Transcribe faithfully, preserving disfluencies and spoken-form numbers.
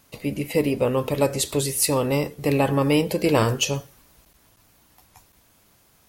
I tempi differivano per la disposizione dell'armamento di lancio.